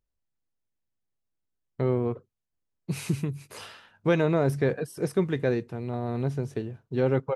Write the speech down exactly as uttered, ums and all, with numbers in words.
Uh, Bueno, no, es que es, es complicadito, no, no es sencillo. Yo recuerdo